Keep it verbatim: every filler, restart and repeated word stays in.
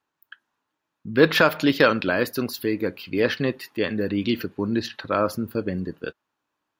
Wirtschaftlicher und leistungsfähiger Querschnitt, der in der Regel für Bundesstraßen verwendet wird.